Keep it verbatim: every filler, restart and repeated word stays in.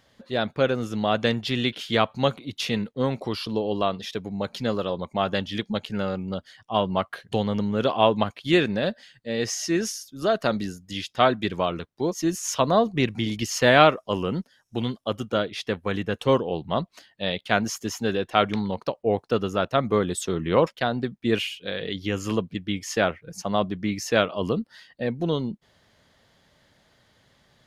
Yani paranızı madencilik yapmak için ön koşulu olan işte bu makineleri almak, madencilik makinelerini almak, donanımları almak yerine e, siz zaten biz dijital bir varlık bu. Siz sanal bir bilgisayar alın. Bunun adı da işte validatör olma. E, kendi sitesinde de ethereum nokta org'da da zaten böyle söylüyor. Kendi bir e, yazılı bir bilgisayar, sanal bir bilgisayar alın. E, bunun